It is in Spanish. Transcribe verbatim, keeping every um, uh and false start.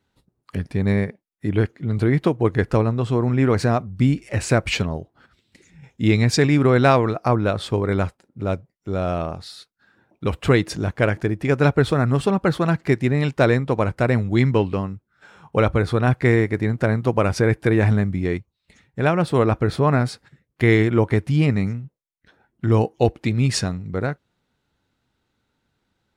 Él tiene, y lo, lo entrevisto porque está hablando sobre un libro que se llama Be Exceptional. Y en ese libro él habla, habla sobre las, las, las, los traits, las características de las personas. No son las personas que tienen el talento para estar en Wimbledon o las personas que, que tienen talento para ser estrellas en la N B A. Él habla sobre las personas que lo que tienen lo optimizan, ¿verdad?